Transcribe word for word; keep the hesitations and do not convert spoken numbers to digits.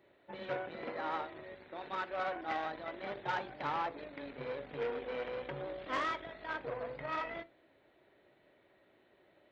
তোমার নয়নে তাই চারি ফিরে ফিরে